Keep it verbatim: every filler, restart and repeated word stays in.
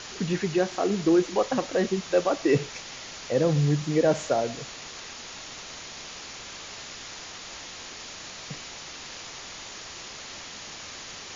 dividir a sala em dois e botar pra gente debater. Era muito engraçado.